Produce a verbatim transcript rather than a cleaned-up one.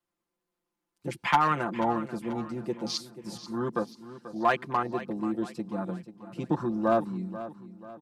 There's power in that moment, because when you do get this, this group of like-minded believers together, people who love you,